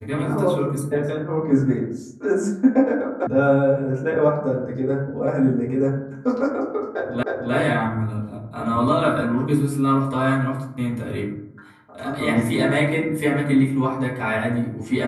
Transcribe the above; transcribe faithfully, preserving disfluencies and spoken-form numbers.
جامد انت اه شغل سبيس. ورك سبيس بس. ده تلاقي واحدة قد كده وأهل اللي كده. لا لا يا عم، لا لا، انا والله الورك سبيس اللي انا رحتها يعني رحت اتنين تقريبا. آه، يعني في اماكن في اماكن ليك لوحدك عادي، وفي